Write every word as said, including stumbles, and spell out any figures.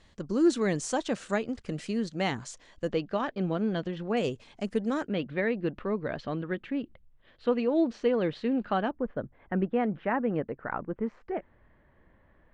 The Blues were in such a frightened, confused mass that they got in one another's way and could not make very good progress on the retreat. So the old sailor soon caught up with them and began jabbing at the crowd with his stick.